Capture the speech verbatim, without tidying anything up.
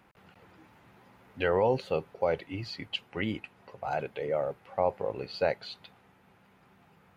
They are also quite easy to breed provided they are properly sexed.